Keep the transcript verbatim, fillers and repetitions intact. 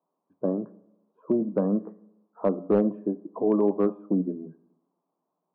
Bank, Swedbank has branches all over Sweden.